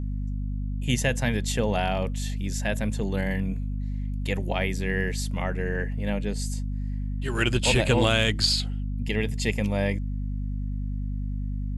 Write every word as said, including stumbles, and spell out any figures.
he's had time to chill out. He's had time to learn, get wiser, smarter, you know, just... Get rid of the chicken that, legs. Get rid of the chicken leg.